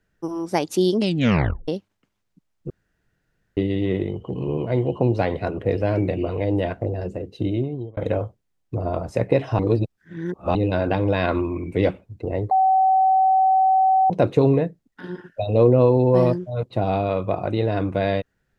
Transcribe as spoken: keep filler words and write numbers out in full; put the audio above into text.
ừ, giải trí nghe nhạc ấy. Thì cũng anh cũng không dành hẳn thời gian để mà nghe nhạc hay là giải trí như vậy đâu, mà sẽ kết hợp với À, như là đang làm việc thì anh cũng tập trung đấy, à, và lâu lâu à, ờ, chờ vợ đi làm về